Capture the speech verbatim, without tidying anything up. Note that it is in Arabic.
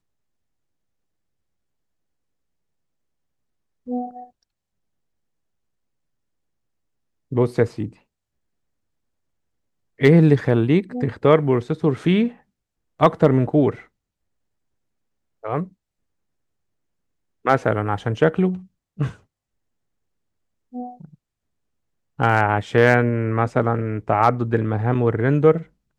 بص يا سيدي، ايه اللي يخليك تختار بروسيسور فيه اكتر من كور؟ تمام. مثلا عشان شكله. عشان مثلا تعدد المهام والريندر.